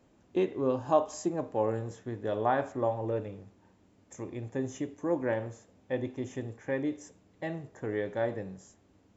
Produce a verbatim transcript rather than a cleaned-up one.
It will help Singaporeans with their lifelong learning through internship programmes, education credits and career guidance.